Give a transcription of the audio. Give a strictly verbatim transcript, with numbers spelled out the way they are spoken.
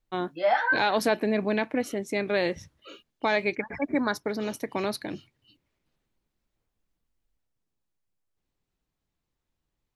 a, a, o sea, tener buena presencia en redes para que crezca que más personas te conozcan.